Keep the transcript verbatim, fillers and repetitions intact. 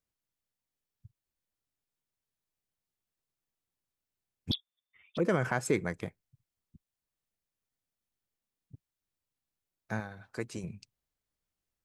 เฮ้ยแต่มันคลาสสิกนะแกอ่าก็จริง